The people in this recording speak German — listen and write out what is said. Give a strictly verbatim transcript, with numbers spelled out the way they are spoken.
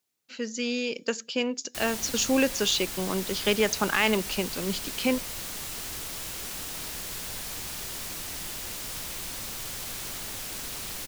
Für sie das Kind, äh, zur Schule zu schicken und ich rede jetzt von einem Kind und nicht die Kin